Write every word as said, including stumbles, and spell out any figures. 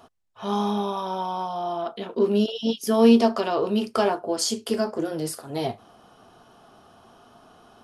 はあ、いや、海沿いだから海からこう湿気が来るんですかね。